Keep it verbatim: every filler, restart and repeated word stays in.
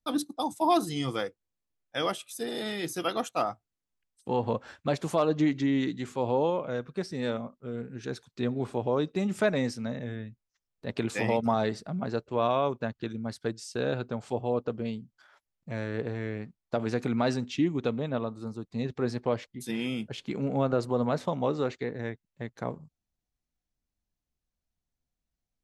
Tava escutar um forrozinho, velho. Eu acho que você você vai gostar. Forró. Mas tu fala de, de, de forró, é, porque assim, eu, eu já escutei algum forró e tem diferença, né? É, tem aquele forró Tem, tem. mais, a mais atual, tem aquele mais pé de serra, tem um forró também, é, é, talvez aquele mais antigo também, né? Lá dos anos oitenta. Por exemplo, eu acho que, Sim. acho que um- uma das bandas mais famosas, eu acho que é, é, é Cal-